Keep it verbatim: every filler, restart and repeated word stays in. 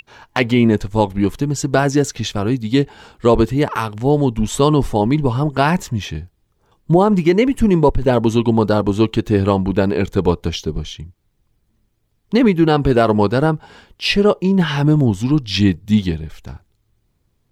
اگه این اتفاق بیفته مثل بعضی از کشورهای دیگه رابطه اقوام و دوستان و فامیل با هم قطع میشه. ما هم دیگه نمیتونیم با پدر بزرگ و مادر بزرگ که تهران بودن ارتباط داشته باشیم. نمیدونم پدر و مادرم چرا این همه موضوع رو جدی گرفتن.